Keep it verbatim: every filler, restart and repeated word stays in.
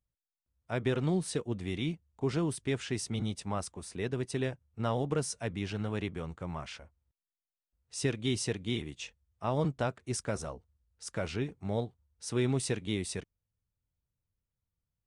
Обернулся у двери к уже успевшей сменить маску следователя на образ обиженного ребенка Маша. Сергей Сергеевич, а он так и сказал: скажи, мол, своему Сергею Сергеевичу.